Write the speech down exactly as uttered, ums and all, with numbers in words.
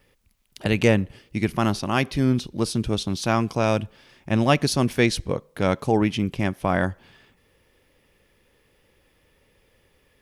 And again, you can find us on iTunes, listen to us on SoundCloud, and like us on Facebook, uh, Coal Region Campfire.